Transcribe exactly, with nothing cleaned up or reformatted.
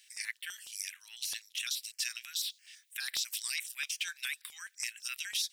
actor. He had roles in Just the Ten of Us, Facts of Life, Webster, Night Court, and others.